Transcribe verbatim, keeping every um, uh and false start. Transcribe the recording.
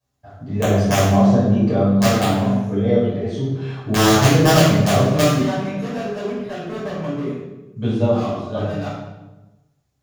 دي درس هم اصلا دي بتبقى مقارنه عندهم في الكليه وبتدرسوا. وعايزك تعرف انت اصلا. يعني كده لو انت هتقبض مرتين. بالظبط، اه بالظبط. لا.